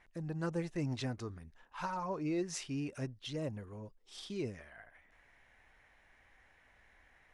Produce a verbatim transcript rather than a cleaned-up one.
And another thing, gentlemen, how is he a general here?